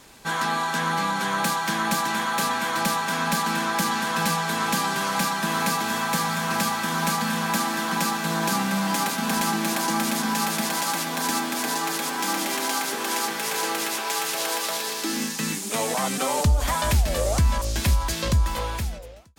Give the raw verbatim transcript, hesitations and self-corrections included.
No, I know.